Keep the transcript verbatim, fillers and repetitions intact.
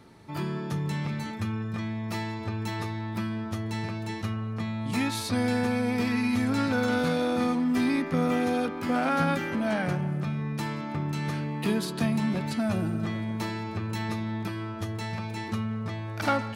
You say you love me, but right now just ain't the time. I